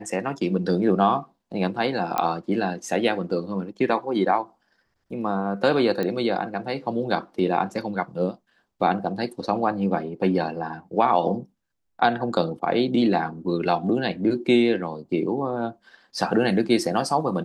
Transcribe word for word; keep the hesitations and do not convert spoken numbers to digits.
sẽ nói chuyện bình thường với tụi nó, anh cảm thấy là ờ, chỉ là xã giao bình thường thôi mà chứ đâu có gì đâu. Nhưng mà tới bây giờ, thời điểm bây giờ anh cảm thấy không muốn gặp thì là anh sẽ không gặp nữa, và anh cảm thấy cuộc sống của anh như vậy bây giờ là quá ổn. Anh không cần phải đi làm vừa lòng đứa này đứa kia, rồi kiểu ờ, sợ đứa này đứa kia sẽ nói xấu về mình.